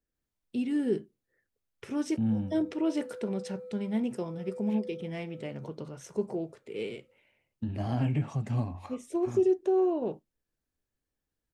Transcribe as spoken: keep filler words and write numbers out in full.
いるプロジェクト、オンラインプロジェクトのチャットに何かを投げ込まなきゃいけないみたいなことがすごく多くて、なるほど。でそうすると、